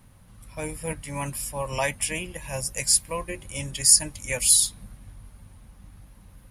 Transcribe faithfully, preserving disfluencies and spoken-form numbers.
However, demand for light rail has exploded in recent years.